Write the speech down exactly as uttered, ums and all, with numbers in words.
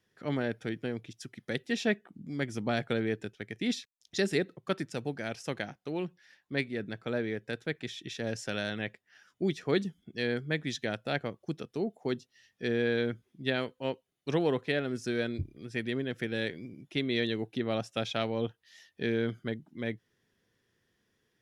amellett, hogy nagyon kis cuki pettyesek, megzabálják a levéltetveket is, és ezért a katica bogár szagától megijednek a levéltetvek, és, és elszelelnek. Úgyhogy ö, megvizsgálták a kutatók, hogy ö, ugye a rovarok jellemzően azért mindenféle kémiai anyagok kiválasztásával, ö, meg, meg